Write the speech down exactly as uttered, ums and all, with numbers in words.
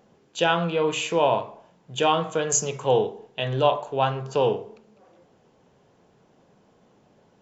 Zhang Youshuo, John Fearns Nicoll, and Loke Wan Tho.